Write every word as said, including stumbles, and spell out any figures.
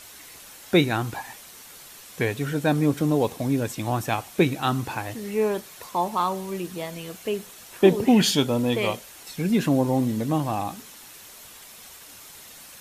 被安排。对，就是在没有征得我同意的情况下被安排，就是桃花坞里边那个被被 push 的那个，实际生活中你没办法